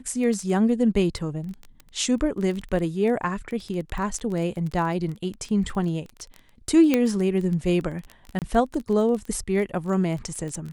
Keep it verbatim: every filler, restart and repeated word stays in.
Six years younger than Beethoven, Schubert lived but a year after he had passed away and died in eighteen twenty-eight, two years later than Weber, and felt the glow of the spirit of Romanticism.